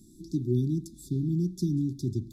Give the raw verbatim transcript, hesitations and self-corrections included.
the brain it, forming it to the